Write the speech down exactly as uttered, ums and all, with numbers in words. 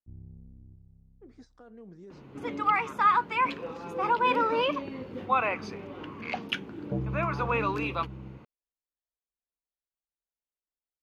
There's a door I saw out there. Is that a way to leave? What exit? If there was a way to leave, I'm...